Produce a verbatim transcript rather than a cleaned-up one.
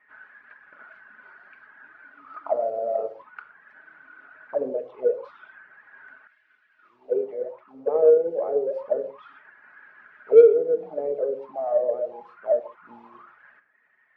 uh, pretty much it. Later tomorrow I will start, either tonight or tomorrow I will start the